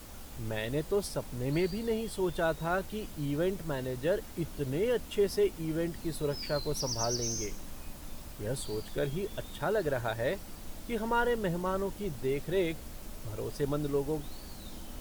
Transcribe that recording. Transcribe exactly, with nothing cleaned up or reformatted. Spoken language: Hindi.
मैंने तो सपने में भी नहीं सोचा था कि इवेंट मैनेजर इतने अच्छे से इवेंट की सुरक्षा को संभाल लेंगे। यह सोचकर ही अच्छा लग रहा है कि हमारे मेहमानों की देखरेख भरोसेमंद लोगों